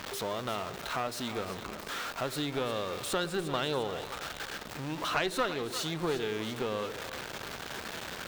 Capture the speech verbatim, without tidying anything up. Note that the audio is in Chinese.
索安娜，她是一个很，她是一个算是蛮有，嗯，还算有机会的一个